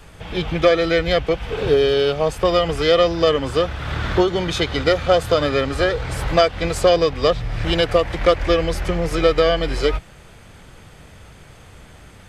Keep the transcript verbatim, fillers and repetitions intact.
İlk müdahalelerini yapıp e, hastalarımızı, yaralılarımızı uygun bir şekilde hastanelerimize naklini sağladılar. Yine tatbikatlarımız tüm hızıyla devam edecek.